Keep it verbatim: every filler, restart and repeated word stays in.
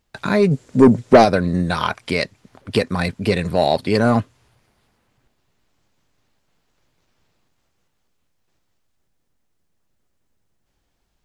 I would rather not get get my get involved, you know?